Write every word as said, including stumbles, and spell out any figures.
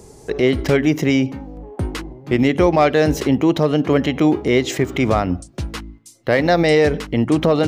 age thirty-three. Benito Martins in two thousand twenty-two, age fifty-one. Dinah Meyer in two thousand